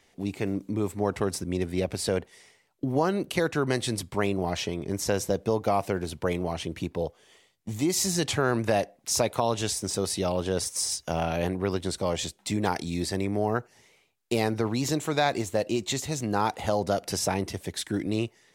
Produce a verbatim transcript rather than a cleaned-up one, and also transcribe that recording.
we can move more towards the meat of the episode. One character mentions brainwashing and says that Bill Gothard is brainwashing people. This is a term that psychologists and sociologists uh, and religion scholars just do not use anymore. And the reason for that is that it just has not held up to scientific scrutiny.